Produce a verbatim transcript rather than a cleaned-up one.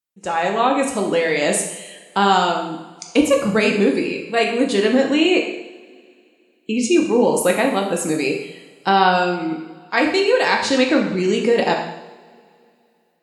Dialogue is hilarious. Um, it's a great movie. Like, legitimately, E T rules. Like, I love this movie. Um, I think it would actually make a really good ep-